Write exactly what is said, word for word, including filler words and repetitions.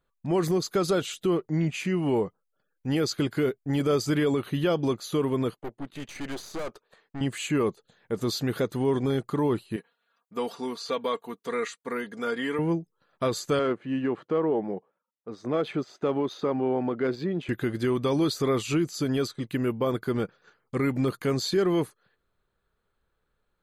Можно сказать, что ничего. Несколько недозрелых яблок, сорванных по пути через сад, не в счет. Это смехотворные крохи. Дохлую собаку Трэш проигнорировал, оставив ее второму. Значит, с того самого магазинчика, где удалось разжиться несколькими банками рыбных консервов,